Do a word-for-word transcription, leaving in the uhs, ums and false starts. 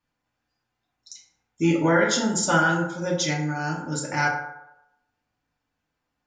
The origin song for the genre was "Appetite for Destruction".